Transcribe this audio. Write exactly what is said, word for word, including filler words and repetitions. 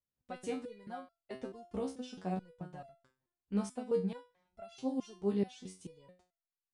По тем временам это был просто шикарный подарок. Но с того дня прошло уже более шести лет.